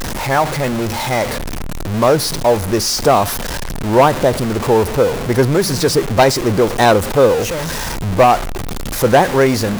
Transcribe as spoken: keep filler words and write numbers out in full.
how can we hack most of this stuff right back into the core of Perl? Because Moose is just basically built out of Perl, sure. but for that reason,